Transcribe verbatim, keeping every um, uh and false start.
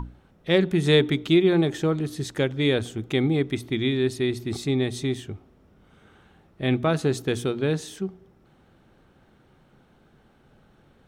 Έλπιζε επί Κύριον εξ όλης της καρδίας σου και μη επιστηρίζεσαι εις τη σύνεσή σου. Εν πάσες τες οδές σου